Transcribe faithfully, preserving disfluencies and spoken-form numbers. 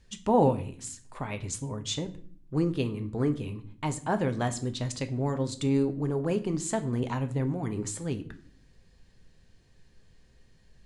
"Boys," cried his lordship, winking and blinking, as other less majestic mortals do when awakened suddenly out of their morning sleep.